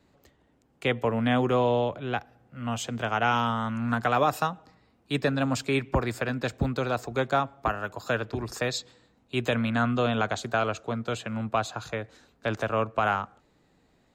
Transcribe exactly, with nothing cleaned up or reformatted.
que por un euro la, nos entregarán una calabaza y tendremos que ir por diferentes puntos de Azuqueca para recoger dulces y terminando en la casita de los cuentos en un pasaje del terror para